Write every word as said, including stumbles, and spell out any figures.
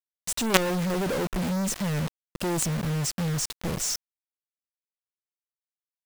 Mister Roy held it open in his hand, gazing on his masterpiece.